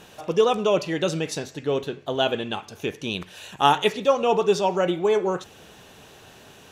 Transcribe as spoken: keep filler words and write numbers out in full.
But the eleven dollar tier, it doesn't make sense to go to eleven and not to fifteen. Uh, if you don't know about this already, the way it works